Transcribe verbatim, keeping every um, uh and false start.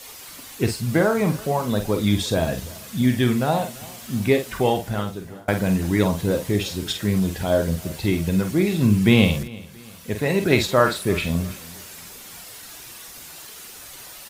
it's very important, like what you said. You do not get twelve pounds of drag on your reel until that fish is extremely tired and fatigued. And the reason being, if anybody starts fishing,